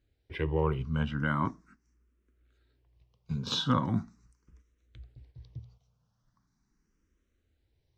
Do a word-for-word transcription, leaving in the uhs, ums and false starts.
which I've already measured out. And so